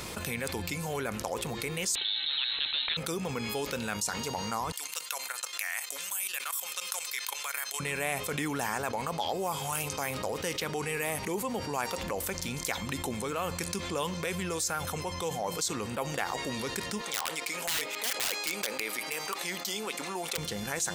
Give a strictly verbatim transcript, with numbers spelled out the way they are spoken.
Phát hiện ra tụi kiến hôi làm tổ cho một cái nest căn cứ mà mình vô tình làm sẵn cho bọn nó. Chúng tấn công ra tất cả. Cũng may là nó không tấn công kịp con Barabonera. Và điều lạ là bọn nó bỏ qua hoàn toàn tổ Tetrabonera. Đối với một loài có tốc độ phát triển chậm đi cùng với đó là kích thước lớn, bé Velosaurus không có cơ hội với số lượng đông đảo cùng với kích thước nhỏ như kiến hôi. Các loại kiến bản địa Việt Nam rất hiếu chiến và chúng luôn trong trạng thái sẵn